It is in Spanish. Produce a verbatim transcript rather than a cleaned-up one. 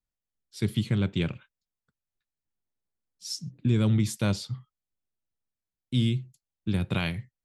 se fija en la tierra, le da un vistazo y le atrae